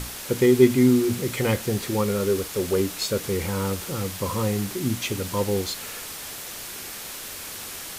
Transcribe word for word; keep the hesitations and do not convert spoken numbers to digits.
but they, they do connect into one another with the wakes that they have uh, behind each of the bubbles.